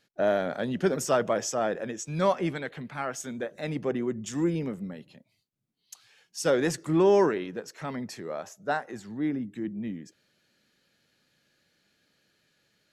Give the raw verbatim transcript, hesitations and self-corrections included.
Uh, and you put them side by side, and it's not even a comparison that anybody would dream of making. So this glory that's coming to us, that is really good news.